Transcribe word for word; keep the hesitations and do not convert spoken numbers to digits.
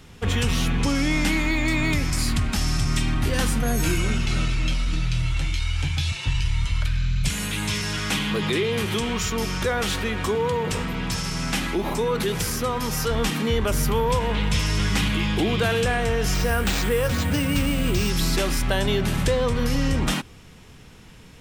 Хочешь быть, я знаю. Мы греем душу каждый год, уходит солнце в небосвод, и, удаляясь от звезды, все станет белым.